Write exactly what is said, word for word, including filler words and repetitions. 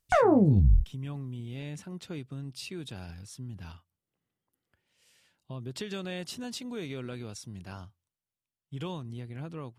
김용미의 상처 입은 치유자였습니다. 어, 며칠 전에 친한 친구에게 연락이 왔습니다. 이런 이야기를 하더라고요.